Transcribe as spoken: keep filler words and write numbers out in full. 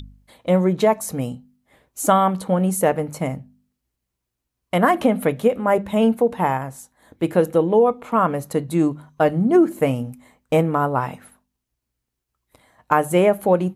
and rejects me. Psalm twenty-seven ten. And I can forget my painful past because the Lord promised to do a new thing in my life. Isaiah forty